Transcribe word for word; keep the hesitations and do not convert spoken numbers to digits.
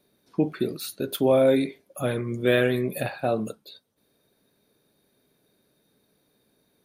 pupils. That's why I'm wearing a helmet.